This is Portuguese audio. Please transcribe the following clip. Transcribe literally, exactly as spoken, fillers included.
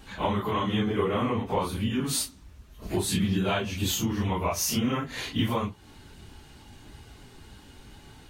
Há uma economia melhorando no pós-vírus, possibilidade de que surja uma vacina e vantagem